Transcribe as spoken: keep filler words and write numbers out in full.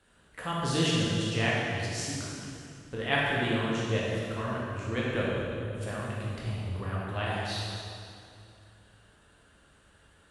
The composition of this jacket is a secret, but after the owner's death, the garment was ripped open and found to contain ground glass.